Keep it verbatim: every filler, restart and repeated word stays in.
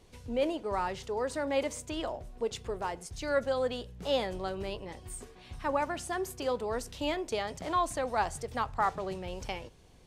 Many garage doors are made of steel, which provides durability and low maintenance. However, some steel doors can dent and also rust if not properly maintained.